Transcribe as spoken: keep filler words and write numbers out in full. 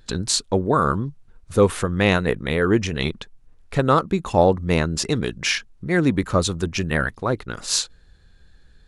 A worm, though from man it may originate, cannot be called man's image, merely because of the generic likeness.